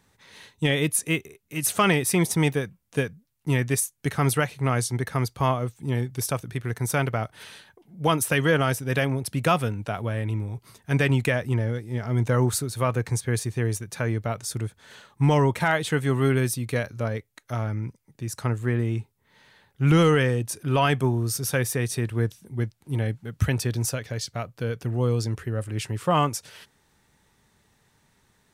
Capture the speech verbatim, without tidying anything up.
you know, it's it it's funny. It seems to me that that you know this becomes recognised and becomes part of you know the stuff that people are concerned about once they realise that they don't want to be governed that way anymore. And then you get, you know, you know, I mean, there are all sorts of other conspiracy theories that tell you about the sort of moral character of your rulers. You get like um, these kind of really lurid libels associated with, with you know, printed and circulated about the, the royals in pre-revolutionary France.